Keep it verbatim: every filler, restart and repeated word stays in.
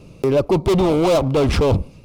la Coppedù Web del Show.